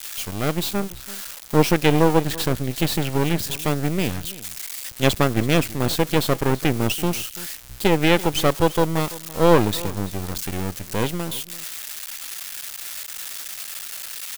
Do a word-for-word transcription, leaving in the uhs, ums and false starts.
μεσολάβησαν, όσο και λόγω της ξαφνικής εισβολής της πανδημίας. Μιας πανδημίας που μας έπιασε απροετοίμαστους και διέκοψε απότομα όλες σχεδόν τις δραστηριότητές μας,